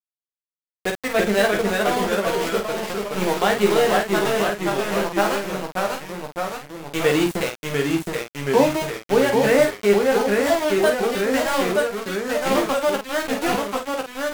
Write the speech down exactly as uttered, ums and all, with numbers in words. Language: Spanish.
Te imaginas, imaginar, mi mamá llegó de la enojada, y me dice, y me dice, y me dice, ¿cómo voy a creer que voy a creer que voy a creer que voy a creer?